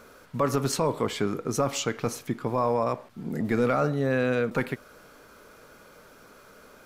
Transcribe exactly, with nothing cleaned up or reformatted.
bardzo wysoko się zawsze klasyfikowała. Generalnie tak jak